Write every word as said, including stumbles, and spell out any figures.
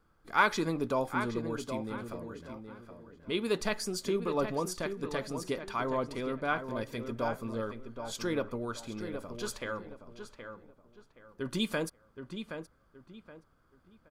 I actually think the Dolphins are the worst team in the N F L right now. Maybe the Texans too, but like once tech, the Texans get Tyrod Taylor back, then I think the Dolphins are straight up the worst team in the N F L. Just terrible. Just terrible. Their defense, their defense, their defense.